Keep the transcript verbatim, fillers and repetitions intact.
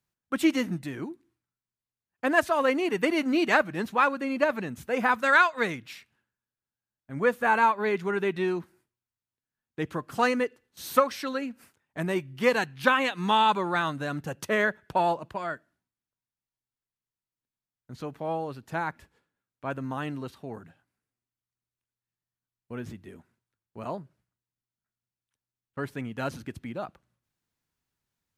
which he didn't do. And that's all they needed. They didn't need evidence. Why would they need evidence? They have their outrage. And with that outrage, what do they do? They proclaim it socially, and they get a giant mob around them to tear Paul apart. And so Paul is attacked by the mindless horde. What does he do? Well, first thing he does is gets beat up.